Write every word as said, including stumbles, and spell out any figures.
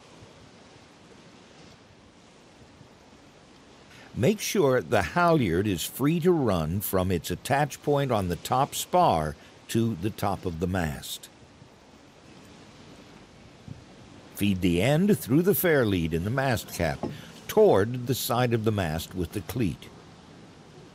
Make sure the halyard is free to run from its attach point on the top spar to the top of the mast. Feed the end through the fairlead in the mast cap toward the side of the mast with the cleat.